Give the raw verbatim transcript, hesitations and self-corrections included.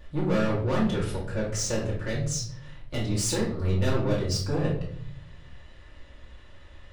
"You are a wonderful cook," said the prince, "and you certainly know what is good."